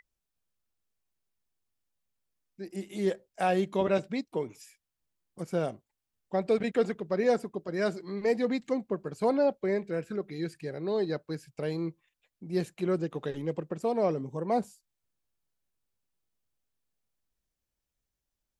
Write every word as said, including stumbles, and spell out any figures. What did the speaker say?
Y, y ahí cobras bitcoins. O sea, ¿cuántos bitcoins ocuparías? Ocuparías medio bitcoin por persona, pueden traerse lo que ellos quieran, ¿no? Y ya pues se traen diez kilos de cocaína por persona o a lo mejor más.